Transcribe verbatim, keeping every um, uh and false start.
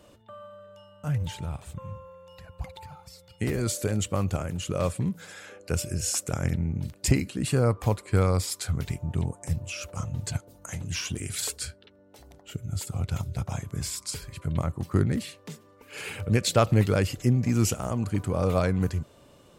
Einschlafen, der Podcast. Hier ist entspannter Einschlafen. Das ist ein täglicher Podcast, mit dem du entspannt einschläfst. Schön, dass du heute Abend dabei bist. Ich bin Marco König. Und jetzt starten wir gleich in dieses Abendritual rein mit dem